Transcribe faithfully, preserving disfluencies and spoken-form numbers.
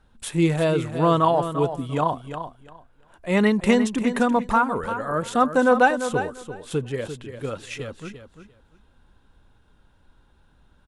He has run off with the yacht and intends to become a pirate or something of that sort, suggested Gus Shepard.